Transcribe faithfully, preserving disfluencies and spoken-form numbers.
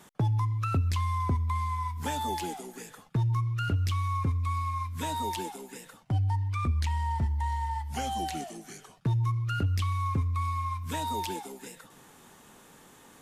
Wiggle, wiggle, wiggle. Wiggle, wiggle, wiggle. Wiggle, wiggle, wiggle. Wiggle, wiggle, wiggle.